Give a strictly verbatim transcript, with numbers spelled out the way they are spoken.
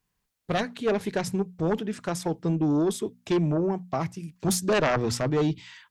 Para que ela ficasse no ponto de ficar soltando o osso, queimou uma parte considerável, sabe? Aí